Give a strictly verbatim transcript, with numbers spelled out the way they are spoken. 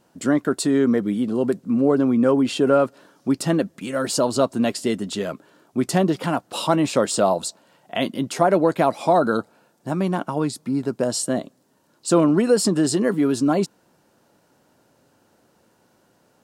drink or two, maybe we eat a little bit more than we know we should have, we tend to beat ourselves up the next day at the gym. We tend to kind of punish ourselves and, and try to work out harder. That may not always be the best thing. So when re-listening to this interview, it was nice